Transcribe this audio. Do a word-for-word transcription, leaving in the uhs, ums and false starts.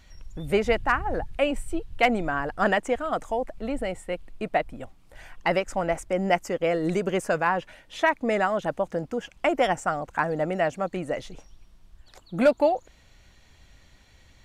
végétale ainsi qu'animale, en attirant entre autres les insectes et papillons. Avec son aspect naturel, libre et sauvage, chaque mélange apporte une touche intéressante à un aménagement paysager. Gloco